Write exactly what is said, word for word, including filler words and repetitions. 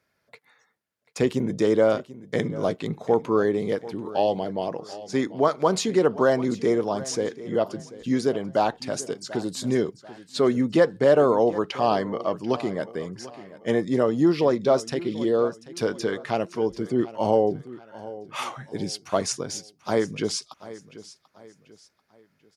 taking the data and like incorporating it through all my models. See, once you get a brand new data line set, you have to use it and back test it because it's new. So you get better over time of looking at things. And it, you know, usually does take a year to, to kind of filter through, oh, it is priceless. I am just, I am just, I am just,